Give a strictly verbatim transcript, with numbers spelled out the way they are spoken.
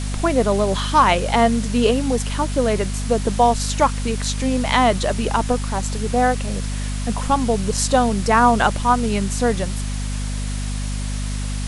pointed a little high, and the aim was calculated so that the ball struck the extreme edge of the upper crest of the barricade and crumbled the stone down upon the insurgents.